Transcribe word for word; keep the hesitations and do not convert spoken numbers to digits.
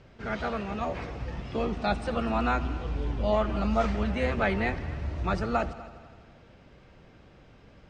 कांटा बनवाना हो तो उस्ताद से बनवाना, और नंबर बोल दिए हैं भाई ने माशाल्लाह।